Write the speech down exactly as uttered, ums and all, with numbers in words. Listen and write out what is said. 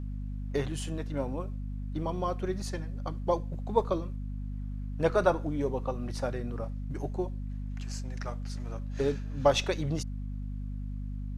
Ehl-i sünnet imamı İmam Maturidi senin. Bak, oku bakalım. Ne kadar uyuyor bakalım Risale-i Nur'a. Bir oku. Kesinlikle haklısın Vedat. Ee, başka İbn